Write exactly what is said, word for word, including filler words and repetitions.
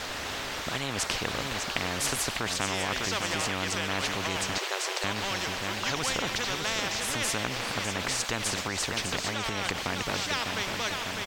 My name is Caleb, and since the first time I walked into New Zealand's magical gates in two thousand ten, I was hooked. Since then, I've done extensive research into anything I could find about Japan.